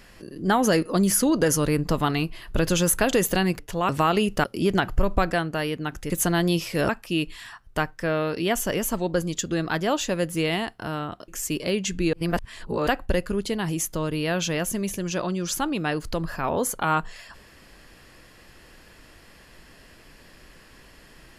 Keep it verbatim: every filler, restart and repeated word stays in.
naozaj oni sú dezorientovaní, pretože z každej strany tlak valí tá jednak propaganda, jednak tie, keď sa na nich tlaky, tak ja sa, ja sa vôbec nečudujem. A ďalšia vec je, uh, si há bé ó tak prekrútená história, že ja si myslím, že oni už sami majú v tom chaos a